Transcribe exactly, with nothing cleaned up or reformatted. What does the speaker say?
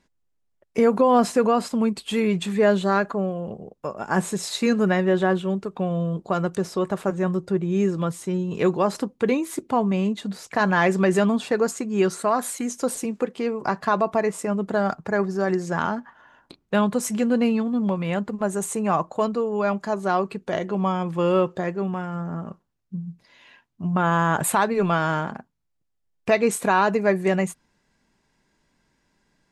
Eu gosto, eu gosto muito de, de viajar com, assistindo, né? Viajar junto com quando a pessoa está fazendo turismo, assim. Eu gosto principalmente dos canais, mas eu não chego a seguir, eu só assisto assim porque acaba aparecendo para para eu visualizar. Eu não tô seguindo nenhum no momento, mas assim, ó, quando é um casal que pega uma van, pega uma, uma, sabe, uma, pega a estrada e vai viver na